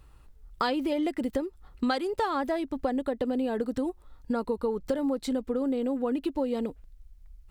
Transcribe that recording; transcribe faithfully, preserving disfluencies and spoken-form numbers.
ఐదేళ్ల క్రితం మరింత ఆదాయపు పన్ను కట్టమని అడుగుతూ నాకొక ఉత్తరం వచ్చినప్పుడు నేను వణికిపోయాను.